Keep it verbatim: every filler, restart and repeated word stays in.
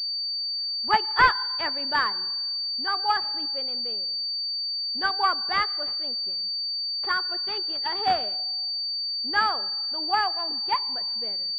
Wake up, everybody. No more sleeping in bed. No more backwards thinking. Time for thinking ahead. No, the world won't get much better.